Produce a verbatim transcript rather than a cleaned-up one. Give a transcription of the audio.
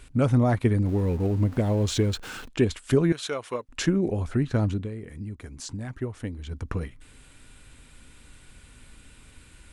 Nothing like it in the world. Old McDowell says, just fill yourself up two or three times a day and you can snap your fingers at the plate.